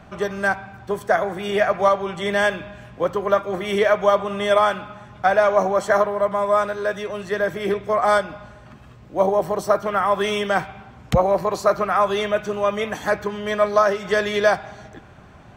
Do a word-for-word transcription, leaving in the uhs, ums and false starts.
الجنة تفتح فيه أبواب الجنان وتغلق فيه أبواب النيران، ألا وهو شهر رمضان الذي أنزل فيه القرآن، وهو فرصة عظيمة وهو فرصة عظيمة ومنحة من الله جليلة